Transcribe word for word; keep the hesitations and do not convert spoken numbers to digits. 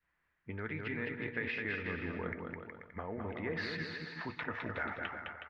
In origine i pesci erano due, ma uno di essi fu trafugato.